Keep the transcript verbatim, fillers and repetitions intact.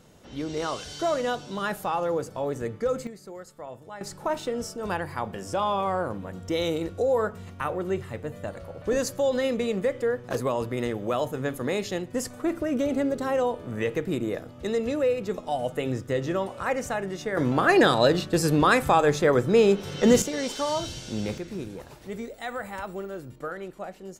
You nailed it. Growing up, my father was always the go-to source for all of life's questions, no matter how bizarre or mundane or outwardly hypothetical. With his full name being Victor, as well as being a wealth of information, this quickly gained him the title Wikipedia. In the new age of all things digital, I decided to share my knowledge, just as my father shared with me, in this series called Nikipedia. And if you ever have one of those burning questions